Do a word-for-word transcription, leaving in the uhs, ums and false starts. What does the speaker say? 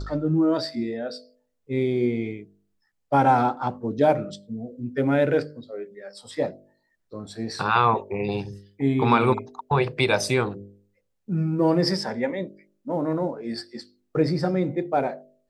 buscando nuevas ideas eh, para apoyarnos, como un tema de responsabilidad social. Entonces, Ah, ok. Como algo eh, como inspiración. no necesariamente, no, no, no, es, es precisamente para